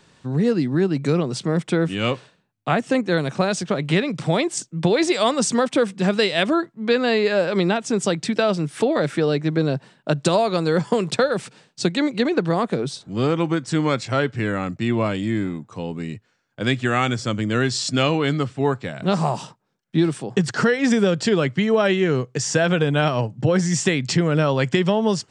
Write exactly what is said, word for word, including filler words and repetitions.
really, really good on the Smurf turf. Yep. I think they're in a classic spot. Getting points, Boise on the Smurf turf. Have they ever been a? Uh, I mean, not since like two thousand four. I feel like they've been a, a dog on their own turf. So give me give me the Broncos. A little bit too much hype here on B Y U, Colby. I think you're onto something. There is snow in the forecast. Oh, beautiful. It's crazy though too. Like B Y U is seven and zero, Boise State two and zero. Like they've almost